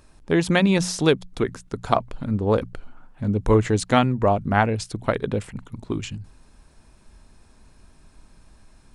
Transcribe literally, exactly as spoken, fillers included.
There's many a slip twixt the cup and the lip, and the poacher's gun brought matters to quite a different conclusion.